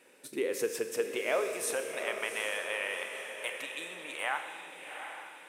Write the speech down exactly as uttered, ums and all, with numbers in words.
Det, altså, så, så det er jo ikke sådan, at, man, øh, at det egentlig er